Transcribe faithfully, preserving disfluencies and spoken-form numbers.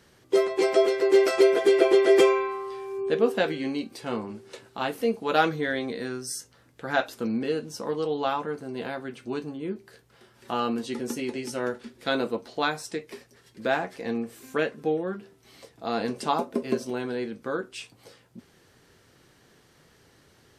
They both have a unique tone. I think what I'm hearing is perhaps the mids are a little louder than the average wooden uke. Um, as you can see, these are kind of a plastic back and fretboard, uh, and top is laminated birch.